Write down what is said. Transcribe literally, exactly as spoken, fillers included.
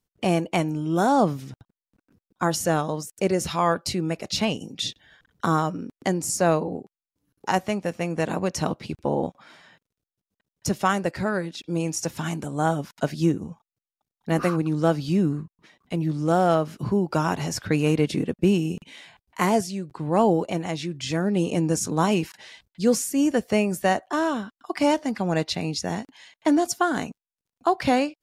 and, and love ourselves, it is hard to make a change. Um, and so I think the thing that I would tell people, to find the courage means to find the love of you. And I think when you love you and you love who God has created you to be, as you grow and as you journey in this life, you'll see the things that, ah, okay, I think I want to change that. And that's fine. Okay,